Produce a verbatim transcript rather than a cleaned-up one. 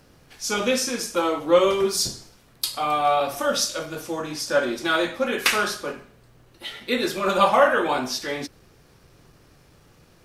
So this is the Rose uh, first of the forty studies. Now they put it first, but it is one of the harder ones, strange.